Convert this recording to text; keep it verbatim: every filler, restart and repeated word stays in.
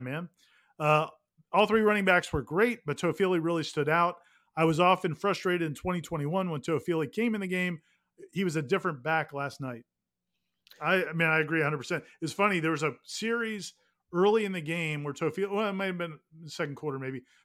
man. Uh, all three running backs were great, but Toafili really stood out. I was often frustrated in twenty twenty-one when Toafili came in the game. He was a different back last night. I, I mean, I agree one hundred percent. It's funny. There was a series early in the game where Toafili, well, it might have been the second quarter maybe,